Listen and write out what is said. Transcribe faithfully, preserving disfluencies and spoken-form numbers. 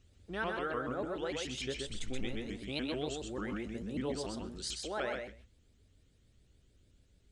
Now, there are no relationships between the handles or the needles on the display.